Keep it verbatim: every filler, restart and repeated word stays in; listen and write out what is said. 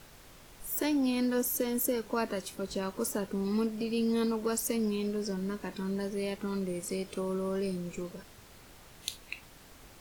Sseŋŋendo Ssensi ekwata kifo kya kusatu mu muddiringano gwa sseŋŋendo zonna Katonda ze yatonda ezeetooloola enjuba.